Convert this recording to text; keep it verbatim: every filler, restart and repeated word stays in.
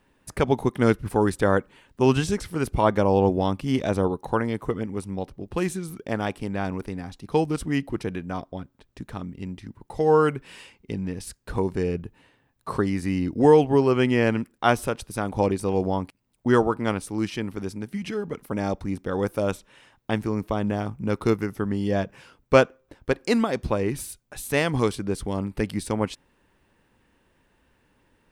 A couple quick notes before we start. The logistics for this pod got a little wonky as our recording equipment was in multiple places, and I came down with a nasty cold this week, which I did not want to come in to record in this COVID crazy world we're living in. As such, the sound quality is a little wonky. We are working on a solution for this in the future, but for now, please bear with us. I'm feeling fine now. No COVID for me yet. But but in my place, Sam hosted this one. Thank you so much.